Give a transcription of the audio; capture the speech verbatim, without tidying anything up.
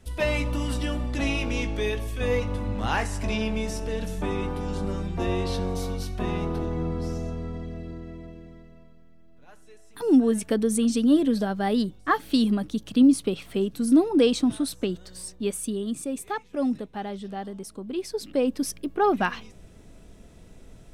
Suspeitos de um crime perfeito, mas crimes perfeitos não deixam suspeitos. A música dos Engenheiros do Havaí afirma que crimes perfeitos não deixam suspeitos, e a ciência está pronta para ajudar a descobrir suspeitos e provar.